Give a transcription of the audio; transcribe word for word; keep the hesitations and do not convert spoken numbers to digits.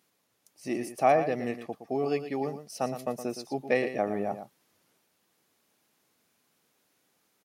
Sie ist Teil der Metropolregion San Francisco Bay Area.